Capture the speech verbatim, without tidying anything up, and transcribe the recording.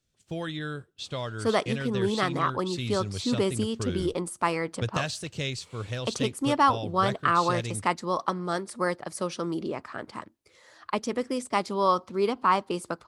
four-year starters so that you can lean on that when you feel too busy to be inspired to post. But that's the case for Hail State football. It takes me about one hour to schedule a month's worth of social media content. I typically schedule three to five Facebook